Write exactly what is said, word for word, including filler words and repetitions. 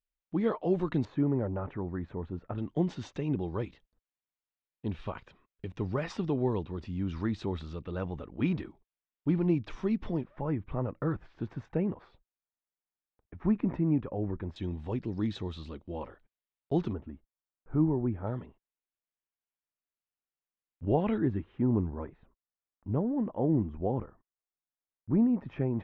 We are over-consuming our natural resources at an unsustainable rate. In fact, if the rest of the world were to use resources at the level that we do, we would need three point five planet Earths to sustain us. If we continue to overconsume vital resources like water, ultimately, who are we harming? Water is a human right. No one owns water. We need to change